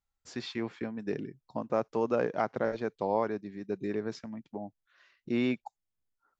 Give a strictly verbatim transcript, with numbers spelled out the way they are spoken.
assistir o filme dele, contar toda a trajetória de vida dele, vai ser muito bom. E